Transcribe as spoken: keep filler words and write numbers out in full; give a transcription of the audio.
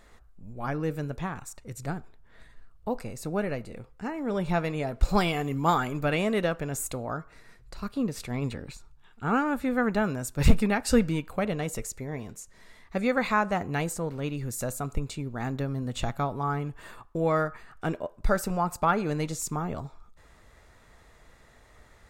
Why live in the past? It's done. Okay, so what did I do? I didn't really have any plan in mind, but I ended up in a store talking to strangers. I don't know if you've ever done this, but it can actually be quite a nice experience. Have you ever had that nice old lady who says something to you random in the checkout line, or a person walks by you and they just smile?